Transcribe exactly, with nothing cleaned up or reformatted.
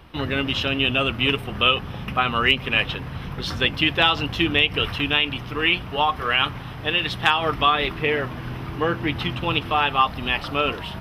We're going to be showing you another beautiful boat by Marine Connection. This is a two thousand two Mako two ninety-three walk around, and it is powered by a pair of Mercury two twenty-five Optimax motors.